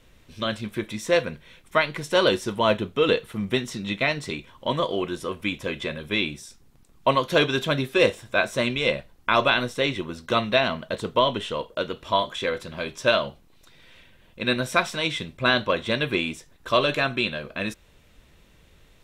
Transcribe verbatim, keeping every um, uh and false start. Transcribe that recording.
nineteen fifty-seven, Frank Costello survived a bullet from Vincent Gigante on the orders of Vito Genovese. On October the twenty-fifth that same year, Albert Anastasia was gunned down at a barbershop at the Park Sheraton Hotel. In an assassination planned by Genovese, Carlo Gambino and his